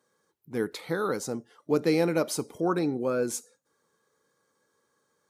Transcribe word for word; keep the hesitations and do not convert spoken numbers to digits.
their terrorism. What they ended up supporting was